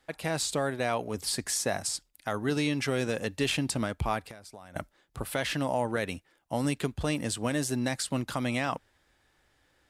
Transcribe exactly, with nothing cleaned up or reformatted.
Podcast started out with success. I really enjoy the addition to my podcast lineup. Professional already. Only complaint is when is the next one coming out?